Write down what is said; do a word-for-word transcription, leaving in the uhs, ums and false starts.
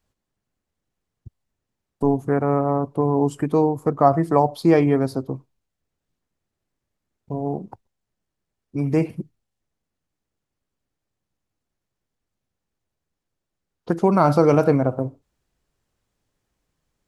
तो फिर अ, तो उसकी तो फिर काफी फ्लॉप्स ही आई है वैसे तो। तो देख, तो छोड़ना, आंसर गलत है मेरा फिर।